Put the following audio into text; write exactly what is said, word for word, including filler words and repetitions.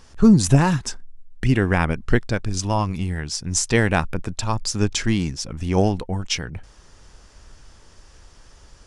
Who's that? Peter Rabbit pricked up his long ears and stared up at the tops of the trees of the old orchard.